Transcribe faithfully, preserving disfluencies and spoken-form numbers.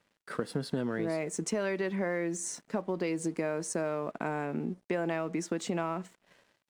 Christmas memories. Right. So Taylor did hers a couple days ago. So um, Bale and I will be switching off